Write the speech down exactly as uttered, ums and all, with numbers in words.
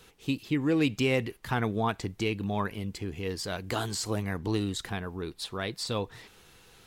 he, he really did kind of want to dig more into his uh, gunslinger blues kind of roots, right? So